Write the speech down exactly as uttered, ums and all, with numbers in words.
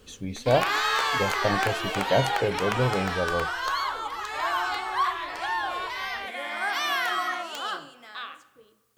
Suïssa ja estan classificats per vot d'organitzadors.